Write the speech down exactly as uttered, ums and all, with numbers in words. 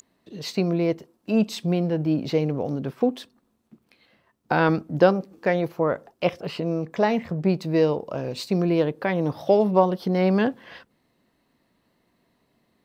stimuleert iets minder die zenuwen onder de voet. Um, dan kan je voor echt, als je een klein gebied wil uh, stimuleren, kan je een golfballetje nemen.